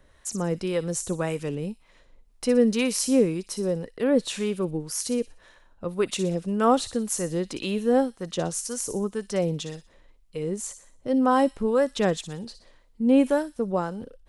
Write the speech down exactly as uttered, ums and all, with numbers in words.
my dear Mister Waverley, to induce you to an irretrievable step of which you have not considered either the justice or the danger, is, in my poor judgment, neither the one